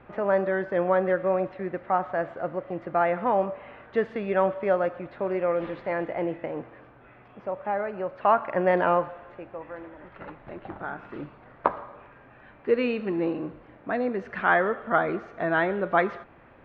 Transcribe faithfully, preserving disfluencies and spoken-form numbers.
to lenders and when they're going through the process of looking to buy a home, just so you don't feel like you totally don't understand anything. So Kyra, you'll talk and then I'll take over in a minute. Okay, thank you, Pasi. Good evening. My name is Kyra Price and I am the Vice